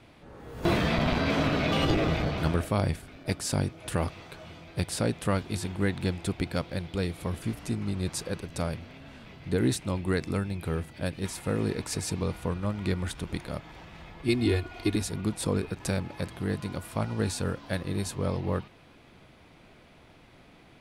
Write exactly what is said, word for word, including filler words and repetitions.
Number five. Excite Truck. Excite Truck is a great game to pick up and play for fifteen minutes at a time. There is no great learning curve and it's fairly accessible for non-gamers to pick up. In the end, it is a good solid attempt at creating a fun racer and it is well worth